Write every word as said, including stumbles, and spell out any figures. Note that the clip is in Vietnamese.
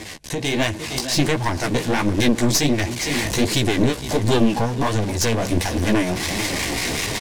Thế thì này, xin phép hỏi Tạ Biện làm một nghiên cứu sinh này, thì khi về nước quốc vương có bao giờ bị rơi vào tình cảnh như thế này không?